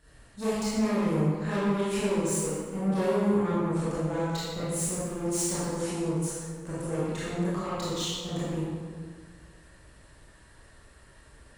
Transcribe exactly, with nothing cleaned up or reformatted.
Yet Marion had no choice in gaining armor for the white and silvery stubble fields that lay between the cottage and the mill.